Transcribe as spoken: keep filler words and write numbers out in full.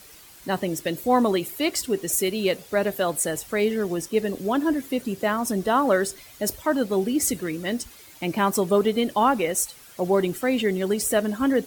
Nothing's been formally fixed with the city, yet Bredefeld says Fraser was given one hundred fifty thousand dollars as part of the lease agreement, and council voted in August, awarding Fraser nearly seven hundred